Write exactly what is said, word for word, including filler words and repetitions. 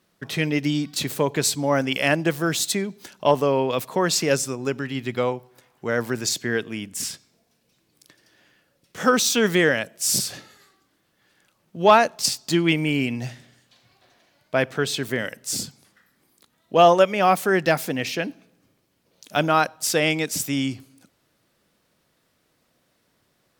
Opportunity to focus more on the end of verse two, although, of course, he has the liberty to go wherever the Spirit leads. Perseverance. What do we mean by perseverance? Well, let me offer a definition. I'm not saying it's the